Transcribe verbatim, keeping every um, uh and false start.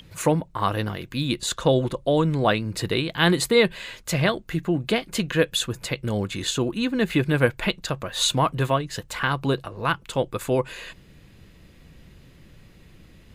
from R N I B. It's called Online Today, and it's there to help people get to grips with technology. So even if you've never picked up a smart device, a tablet, a laptop before,